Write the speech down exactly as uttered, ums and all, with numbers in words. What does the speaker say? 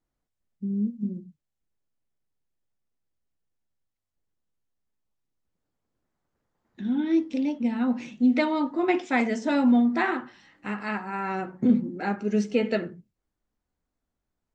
Hum. Ai, que legal. Então, como é que faz? É só eu montar a, a, a, a brusqueta?